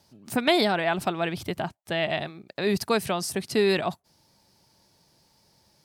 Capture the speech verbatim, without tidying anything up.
för mig har det i alla fall varit viktigt att eh, utgå ifrån struktur och